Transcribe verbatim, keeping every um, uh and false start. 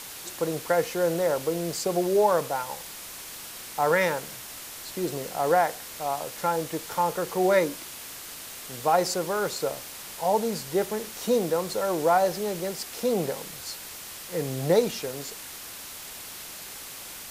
It's putting pressure in there, bringing civil war about. Iran, excuse me, Iraq, uh, trying to conquer Kuwait, and vice versa. All these different kingdoms are rising against kingdoms, and nations